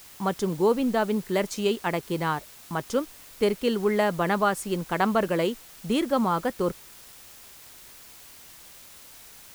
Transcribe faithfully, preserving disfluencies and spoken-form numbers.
மற்றும் கோவிந்தாவின் கிளர்ச்சியை அடக்கினார் மற்றும் தெற்கில் உள்ள பனவாசியின் கடம்பர்களை தீர்க்கமாக தோற்